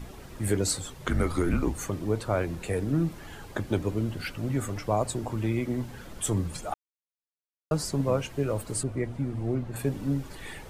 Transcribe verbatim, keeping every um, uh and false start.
wie wir das generell von Urteilen kennen. Es gibt eine berühmte Studie von Schwarz und Kollegen zum zum Beispiel auf das subjektive Wohlbefinden.